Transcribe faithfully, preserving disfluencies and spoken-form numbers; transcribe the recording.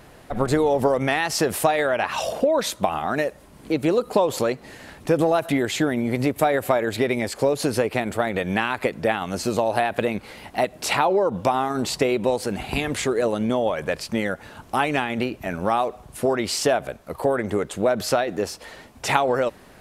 Or two over a massive fire at a horse barn. It, if you look closely to the left of your screen, you can see firefighters getting as close as they can trying to knock it down. This is all happening at Tower Barn Stables in Hampshire, Illinois. That's near I ninety and Route forty-seven. According to its website, this Tower Hill